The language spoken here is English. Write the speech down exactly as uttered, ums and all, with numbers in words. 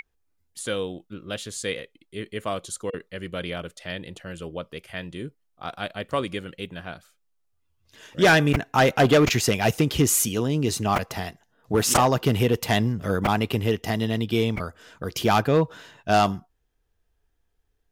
so let's just say if, if I were to score everybody out of ten in terms of what they can do, I, I'd probably give him eight and a half. Right? Yeah, I mean, I, I get what you're saying. I think his ceiling is not a ten. Where Salah can hit a ten, or Mane can hit a ten in any game, or or Thiago. Um,